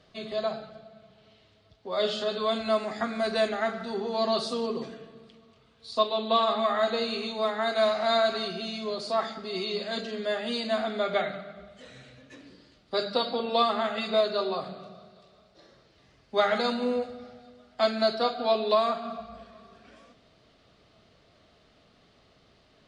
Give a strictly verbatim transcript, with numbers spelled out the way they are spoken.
شريك له وأشهد أن محمدًا عبده ورسوله صلى الله عليه وعلى آله وصحبه أجمعين، أما بعد، فاتقوا الله عباد الله، واعلموا أن تقوى الله